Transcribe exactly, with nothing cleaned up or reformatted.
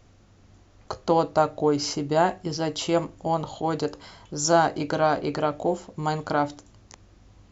кто такой себя и зачем он ходит за игра игроков minecraft